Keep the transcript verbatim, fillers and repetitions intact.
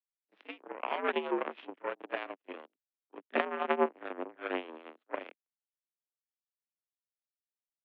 The feet were already in motion toward the battlefield, with Colorado and Green in his wake.